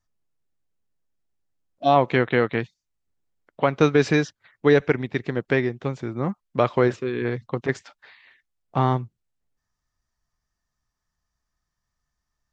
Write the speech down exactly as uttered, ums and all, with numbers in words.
Ah, ok, ok, ok. ¿Cuántas veces voy a permitir que me pegue entonces, ¿no? Bajo ese contexto. Ah,